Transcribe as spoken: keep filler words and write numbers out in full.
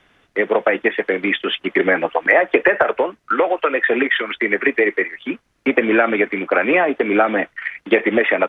ευρωπαϊκές επενδύσεις στο συγκεκριμένο τομέα. Και τέταρτον, λόγω των εξελίξεων στην ευρύτερη περιοχή, είτε μιλάμε για την Ουκρανία, είτε μιλάμε για τη Μέση Ανατολή.